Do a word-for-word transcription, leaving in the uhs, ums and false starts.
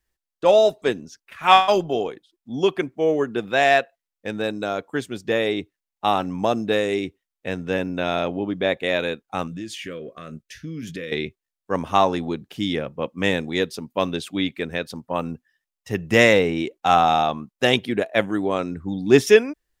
Dolphins, Cowboys. Looking forward to that. And then uh, Christmas Day on Monday. And then uh, we'll be back at it on this show on Tuesday from Hollywood Kia. But, man, we had some fun this week and had some fun today. Um, thank you to everyone who listened.